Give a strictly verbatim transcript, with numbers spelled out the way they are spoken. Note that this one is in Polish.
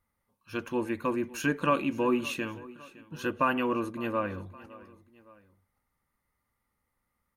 że człowiekowi przykro i boi się, że Panią rozgniewają.